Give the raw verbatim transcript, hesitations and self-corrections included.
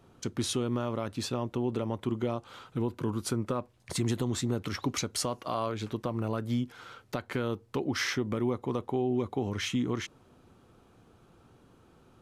přepisujeme a vrátí se nám to od dramaturga nebo od producenta s tím, že to musíme trošku přepsat a že to tam neladí, tak to už beru jako takovou jako horší, horší.